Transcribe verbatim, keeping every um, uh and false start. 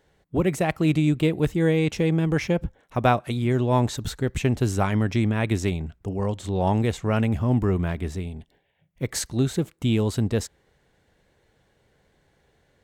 What exactly do you get with your A H A membership? How about a year-long subscription to Zymurgy magazine, the world's longest-running homebrew magazine? Exclusive deals and discounts.